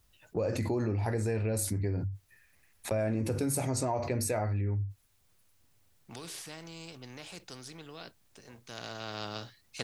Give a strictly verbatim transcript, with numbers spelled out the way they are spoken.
وقتي كله لحاجة زي الرسم كده. فيعني انت تنصح مثلا اقعد كام ساعة في اليوم؟ بص يعني من ناحية تنظيم الوقت انت